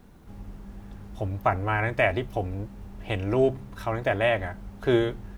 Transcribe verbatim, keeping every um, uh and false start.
ผมฝันมาตั้งแต่ที่ผมเห็นรูปเขาตั้งแต่แรกอ่ะคือ